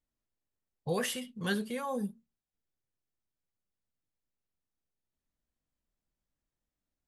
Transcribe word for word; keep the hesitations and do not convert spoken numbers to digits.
Oxe, mas o que houve?